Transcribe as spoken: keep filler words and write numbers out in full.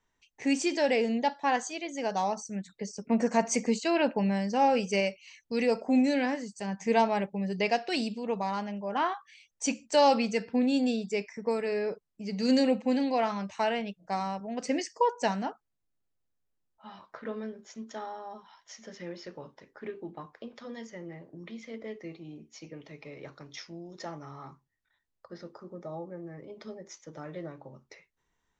그 시절에 응답하라 시리즈가 나왔으면 좋겠어. 그럼 그 같이 그 쇼를 보면서 이제 우리가 공유를 할 수 있잖아. 드라마를 보면서 내가 또 입으로 말하는 거랑 직접 이제 본인이 이제 그거를 이제 눈으로 보는 거랑은 다르니까 뭔가 재밌을 것 같지 않아? 아 그러면 진짜 진짜 재밌을 것 같아. 그리고 막 인터넷에는 우리 세대들이 지금 되게 약간 주잖아. 그래서 그거 나오면은 인터넷 진짜 난리 날 것 같아.